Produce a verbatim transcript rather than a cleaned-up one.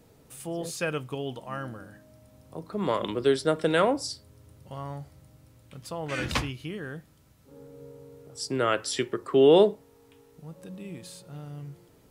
full set of gold armor. Oh, come on, but there's nothing else? Well, that's all that I see here. That's not super cool. What the deuce? Um,